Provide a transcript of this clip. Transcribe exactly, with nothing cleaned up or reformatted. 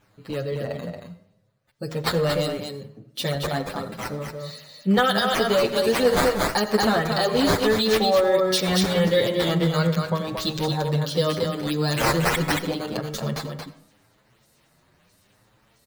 the other day. Like a Chilean trend icon. So not up to date, but this is at the time. At least thirty-four transgender and gender non-conforming people have been killed in the U S since the beginning of twenty twenty.